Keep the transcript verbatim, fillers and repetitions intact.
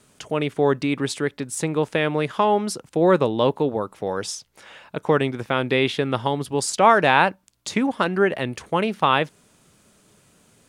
twenty-four deed-restricted single-family homes for the local workforce. According to the foundation, the homes will start at two hundred twenty-five